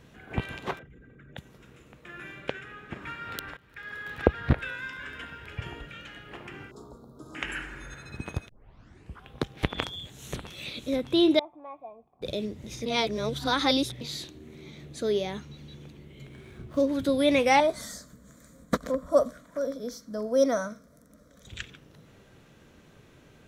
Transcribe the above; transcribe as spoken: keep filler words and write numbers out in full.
It's a team deathmatch and it's yeah, no, so so yeah. Who, who's the winner, guys? Who, who, who is the winner?